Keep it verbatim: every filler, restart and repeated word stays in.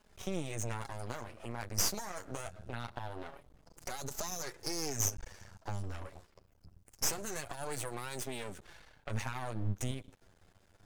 he is not all-knowing. He might be smart, but not all-knowing. God the Father is all-knowing. Something that always reminds me of, of how deep